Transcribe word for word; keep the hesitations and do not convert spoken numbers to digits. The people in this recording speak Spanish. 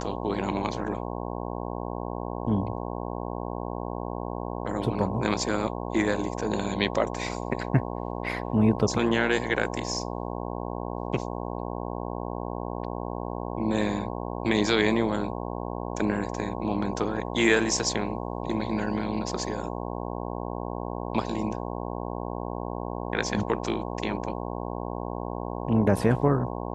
todos pudiéramos hacerlo. Mm. Pero bueno, Supongo. demasiado idealista ya de mi parte. Muy utópico. Soñar es gratis. Me, me hizo bien igual tener este momento de idealización, imaginarme una sociedad más linda. Gracias por tu tiempo. Gracias por